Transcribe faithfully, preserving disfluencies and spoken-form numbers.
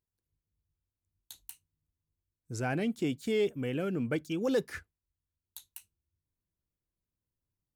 Zanen keke mai launin baƙi wuluk.